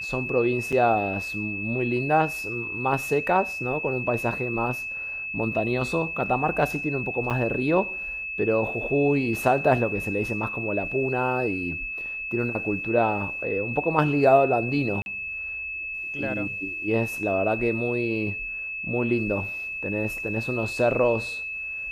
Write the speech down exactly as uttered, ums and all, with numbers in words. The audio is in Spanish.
son provincias muy lindas, más secas, ¿no? Con un paisaje más montañoso. Catamarca sí tiene un poco más de río, pero Jujuy y Salta es lo que se le dice más como la puna y tiene una cultura eh, un poco más ligada a lo andino. Claro. Y, y es la verdad que muy, muy lindo. Tenés, tenés unos cerros